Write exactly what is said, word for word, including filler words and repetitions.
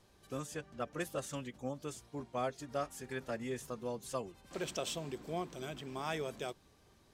da prestação de contas por parte da Secretaria Estadual de Saúde. Prestação de conta, né, de maio até agora.